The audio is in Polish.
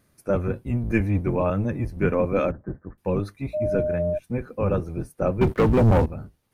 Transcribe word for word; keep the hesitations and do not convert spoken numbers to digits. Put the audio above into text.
Wystawy indywidualne i zbiorowe artystów polskich i zagranicznych oraz wystawy problemowe